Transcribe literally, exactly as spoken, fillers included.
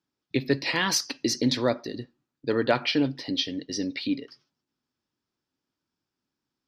If the task is interrupted, the reduction of tension is impeded.